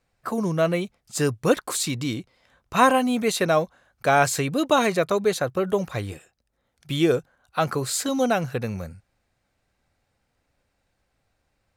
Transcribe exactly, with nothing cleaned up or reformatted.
खौ नुनानै जोबोद खुसिदि भारानि बेसेनाव गासैबो बाहायजाथाव बेसादफोर दंफायो; बियो आंखौ सोमोनांहोदोंमोन।